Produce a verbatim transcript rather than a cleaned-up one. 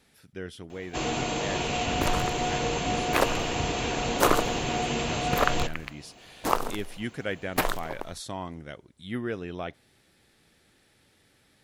there's a way that identities, if you could identify a song that you really like